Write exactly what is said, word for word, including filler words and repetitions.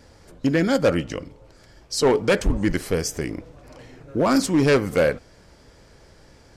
in another region. So that would be the first thing. Once we have that,